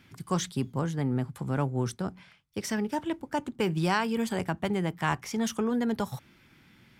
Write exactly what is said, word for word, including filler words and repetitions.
δικός κήπος, δεν είμαι, έχω φοβερό γούστο. Και ξαφνικά βλέπω κάτι παιδιά γύρω στα δεκαπέντε δεκαέξι να ασχολούνται με το